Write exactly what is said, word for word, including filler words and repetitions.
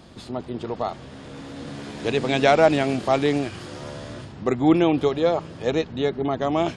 semakin celupak. Jadi pengajaran yang paling berguna untuk dia, heret dia ke mahkamah,